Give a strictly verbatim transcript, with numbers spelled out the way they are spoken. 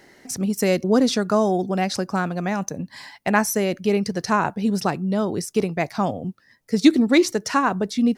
He said, what is your goal when actually climbing a mountain? And I said, getting to the top. He was like, no, it's getting back home. Because you can reach the top, but you need